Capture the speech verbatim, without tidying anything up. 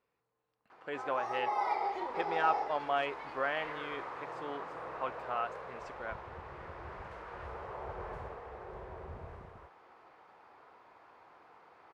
please go ahead, hit me up on my brand new Pixels Podcast Instagram.